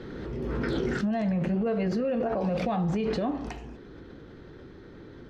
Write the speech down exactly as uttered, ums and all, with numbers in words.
Naona imevurugwa vizuri mpaka umekuwa mzito.